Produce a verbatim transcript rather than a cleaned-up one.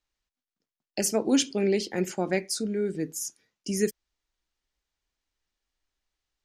Es war ursprünglich ein Vorwerk zu Löwitz, diese